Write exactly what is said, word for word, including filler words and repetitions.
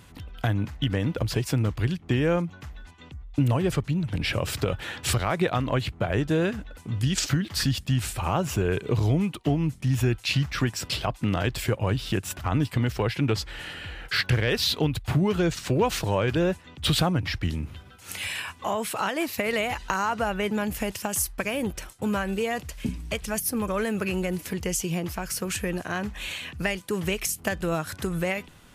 Ein Event am sechzehnten April, der neue Verbindungen schafft. Frage an euch beide, wie fühlt sich die Phase rund um diese G-Tricks Club Night für euch jetzt an? Ich kann mir vorstellen, dass Stress und pure Vorfreude zusammenspielen. Auf alle Fälle, aber wenn man für etwas brennt und man wird etwas zum Rollen bringen, fühlt es sich einfach so schön an, weil du wächst dadurch, du wächst